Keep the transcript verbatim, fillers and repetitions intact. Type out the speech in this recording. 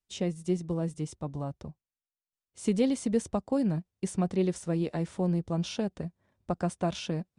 часть здесь была здесь по блату. Сидели себе спокойно и смотрели в свои айфоны и планшеты, пока старшие